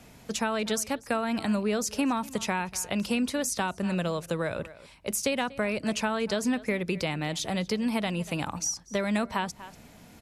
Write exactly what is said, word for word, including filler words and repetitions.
The trolley just kept going, and the wheels came off the tracks and came to a stop in the middle of the road. It stayed upright, and the trolley doesn't appear to be damaged, and it didn't hit anything else. There were no passengers.